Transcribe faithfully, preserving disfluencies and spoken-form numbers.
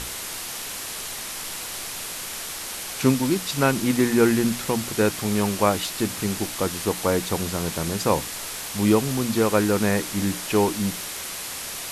중국이 지난 일 일 열린 트럼프 대통령과 시진핑 국가주석과의 정상회담에서 무역 문제와 관련해 일조